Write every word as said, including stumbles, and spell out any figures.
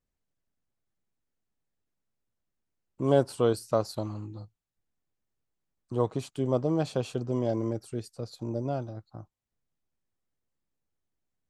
Metro istasyonunda. Yok, hiç duymadım ve şaşırdım yani, metro istasyonunda ne alaka?